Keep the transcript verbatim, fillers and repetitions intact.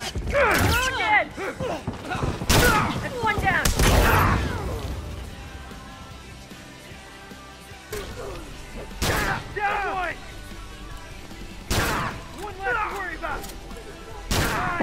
Wounded! That's one down. Down one! One less to worry about.